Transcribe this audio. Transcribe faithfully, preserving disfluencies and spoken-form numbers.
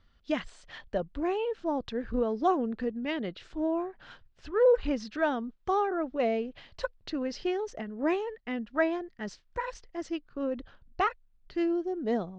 Yes, the brave Walter, who alone could manage four, threw his drum far away, took to his heels, and ran and ran as fast as he could back to the mill.